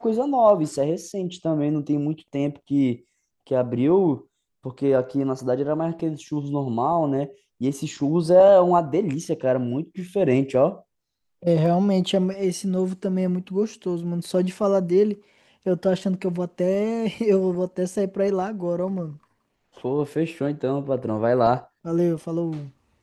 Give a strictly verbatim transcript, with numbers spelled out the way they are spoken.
coisa nova, isso é recente também, não tem muito tempo que, que abriu, porque aqui na cidade era mais aqueles churros normal, né? E esse churros é uma delícia, cara, muito diferente, ó. É, realmente, é- esse novo também é muito gostoso, mano. Só de falar dele, eu tô achando que eu vou até, eu vou até sair pra ir lá agora, ó, mano. Pô, fechou então, patrão, vai lá. Valeu, falou.